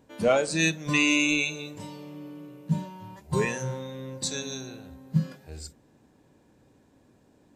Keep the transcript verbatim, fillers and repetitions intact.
Does it mean winter